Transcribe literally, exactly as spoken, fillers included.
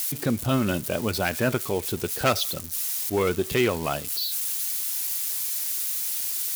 The component that was identical to the custom were the tail lights.